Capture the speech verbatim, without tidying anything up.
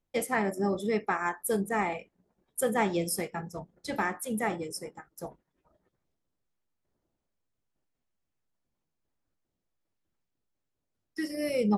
叶菜了之后，我就会把它浸在浸在盐水当中，就把它浸在盐水当中。对对对，